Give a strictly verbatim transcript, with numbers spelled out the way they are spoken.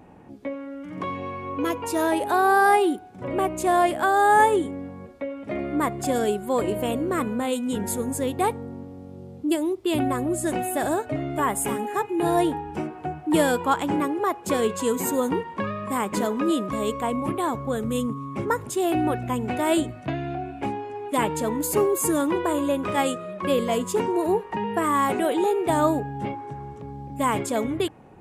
Mặt trời ơi, mặt trời ơi! Mặt trời vội vén màn mây nhìn xuống dưới đất. Những tia nắng rực rỡ tỏa sáng khắp nơi. Nhờ có ánh nắng mặt trời chiếu xuống, gà trống nhìn thấy cái mũ đỏ của mình mắc trên một cành cây. Gà trống sung sướng bay lên cây để lấy chiếc mũ và đội lên đầu. Gà trống định